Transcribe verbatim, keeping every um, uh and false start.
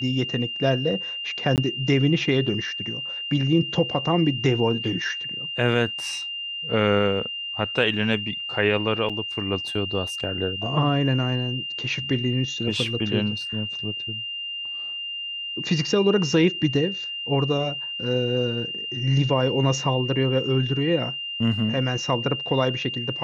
yeteneklerle kendi devini şeye dönüştürüyor. Bildiğin top atan bir deve dönüştürüyor. Evet. Ee, hatta eline bir kayaları alıp fırlatıyordu askerleri, değil mi? Aynen aynen. Keşif birliğinin üstüne Keşif birliğinin fırlatıyordu. üstüne fırlatıyordu. Fiziksel olarak zayıf bir dev. Orada e, Levi ona saldırıyor ve öldürüyor ya. Hı hı. Hemen saldırıp kolay bir şekilde